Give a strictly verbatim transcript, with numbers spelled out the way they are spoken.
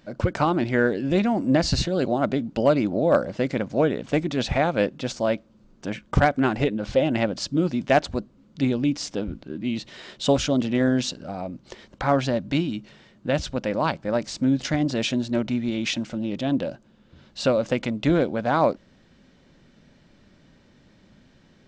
a quick comment here. They don't necessarily want a big bloody war if they could avoid it. If they could just have it, just like the crap not hitting the fan and have it smoothly, that's what the elites, the, the, these social engineers, um, the powers that be, that's what they like. They like smooth transitions, no deviation from the agenda. So if they can do it without